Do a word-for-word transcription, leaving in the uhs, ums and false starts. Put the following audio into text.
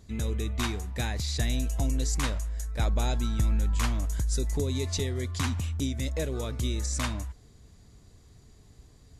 You know the deal. Got Shane on the snare, got Bobby on the drum, Sequoia, Cherokee, even Edward get some.